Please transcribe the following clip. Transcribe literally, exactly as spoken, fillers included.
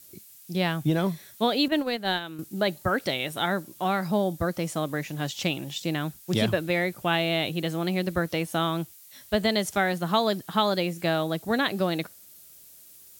Yeah. You know? Well, even with um like birthdays, our our whole birthday celebration has changed, you know? We yeah. keep it very quiet. He doesn't want to hear the birthday song. But then as far as the hol- holidays go, like we're not going to